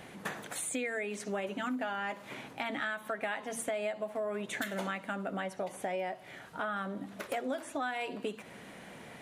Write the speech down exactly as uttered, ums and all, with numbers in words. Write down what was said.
series, Waiting on God, and I forgot to say it before we turn the mic on, but might as well say it. Um, it looks like because